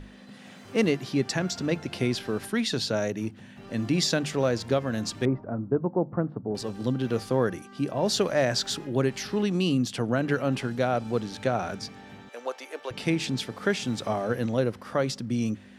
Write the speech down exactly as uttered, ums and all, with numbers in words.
In it, he attempts to make the case for a free society and decentralized governance based on biblical principles of limited authority. He also asks what it truly means to render unto God what is God's, and what the implications for Christians are in light of Christ being